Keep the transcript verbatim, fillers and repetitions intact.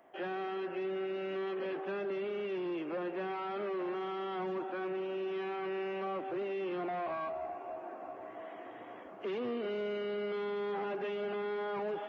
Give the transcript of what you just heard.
الجن ابتلي فجعلناه سميعا بصيرا.